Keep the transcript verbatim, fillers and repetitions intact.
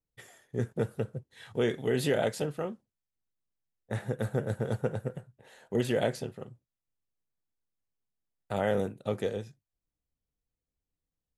Wait, where's your accent from? Where's your accent from? Ireland. Okay.